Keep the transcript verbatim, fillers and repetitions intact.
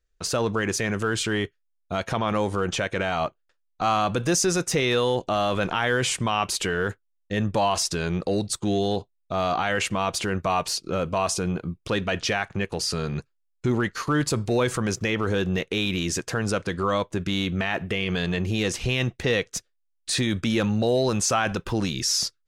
celebrate its anniversary, uh, come on over and check it out. Uh, but this is a tale of an Irish mobster in Boston, old school uh, Irish mobster in Bob's, uh, Boston, played by Jack Nicholson, who recruits a boy from his neighborhood in the eighties. It turns up to grow up to be Matt Damon, and he is handpicked to be a mole inside the police.